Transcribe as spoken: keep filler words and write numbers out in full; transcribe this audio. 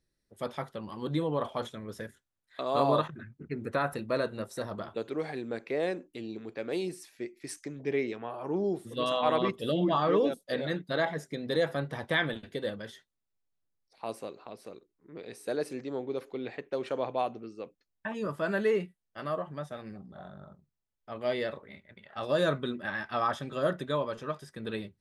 وفاتحه اكتر من دي، ما بروحهاش لما بسافر. انا اه. بروح الاماكن بتاعه البلد نفسها بقى. ده تروح المكان اللي متميز في في اسكندريه، معروف مثلا عربيه بالظبط، لو فول كده معروف ان بتاع. انت رايح اسكندريه فانت هتعمل كده يا باشا. حصل حصل. السلاسل دي موجوده في كل حته وشبه بعض بالظبط. ايوه، فانا ليه انا اروح مثلا آه، اغير يعني اغير بال... أو عشان غيرت جو يا باشا رحت اسكندريه.